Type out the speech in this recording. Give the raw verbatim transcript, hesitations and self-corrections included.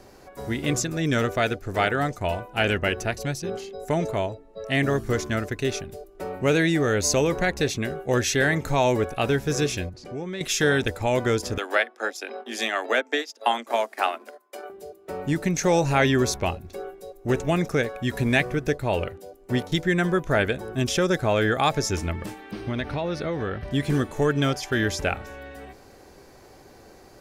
We instantly notify the provider on call, either by text message, phone call, and or push notification. Whether you are a solo practitioner or sharing call with other physicians, we'll make sure the call goes to the right person using our web-based on-call calendar. You control how you respond. With one click, you connect with the caller. We keep your number private and show the caller your office's number. When the call is over, you can record notes for your staff.